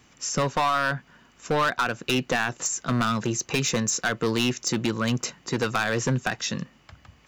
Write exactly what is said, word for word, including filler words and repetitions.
So far, four out of eight deaths among these patients are believed to be linked to the virus infection.